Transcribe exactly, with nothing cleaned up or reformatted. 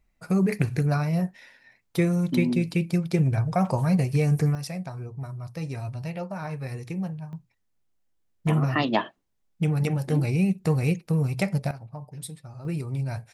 Khó biết được tương lai á, chứ Ừ. chứ chứ chứ chứ, chứ mình không có còn mấy thời gian tương lai sáng tạo được, mà mà tới giờ mình thấy đâu có ai về để chứng minh đâu. nhưng Đó mà hay nhỉ. nhưng mà nhưng mà tôi Ừ. nghĩ tôi nghĩ tôi nghĩ chắc người ta cũng không cũng sững sờ, ví dụ như là